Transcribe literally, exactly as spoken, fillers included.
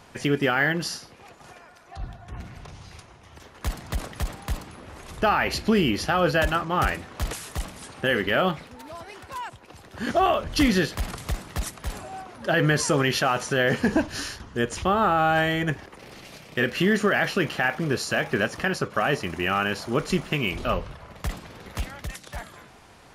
See with the irons? Dice, please! How is that not mine? There we go. Oh, Jesus! I missed so many shots there. It's fine. It appears we're actually capping the sector. That's kind of surprising, to be honest. What's he pinging? Oh.